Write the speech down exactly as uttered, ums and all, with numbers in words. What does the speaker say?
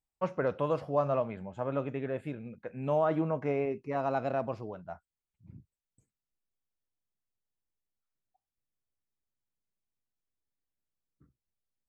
pero todos jugando a lo mismo. ¿Sabes lo que te quiero decir? No hay uno que, que haga la guerra por su cuenta.